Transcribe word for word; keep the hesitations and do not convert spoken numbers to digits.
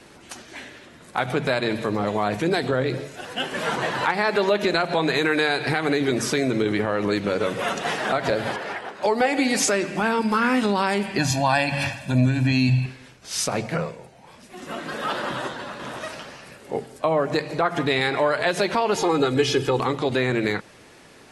I put that in for my wife. Isn't that great? I had to look it up on the internet. Haven't even seen the movie hardly, but um, okay. Or maybe you say, well, my life is like the movie Psycho. or or D- Doctor Dan, or as they called us on the mission field, Uncle Dan and Aunt.